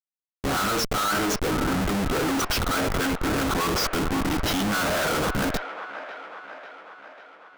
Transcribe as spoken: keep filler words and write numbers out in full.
Jahres Tages der Gründung der Luftstreitkräfte der Volksrepublik China eröffnet.